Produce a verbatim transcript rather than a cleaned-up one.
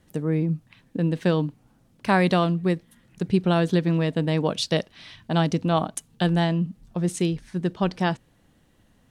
the room. And the film carried on with the people I was living with, and they watched it and I did not. And then obviously for the podcast,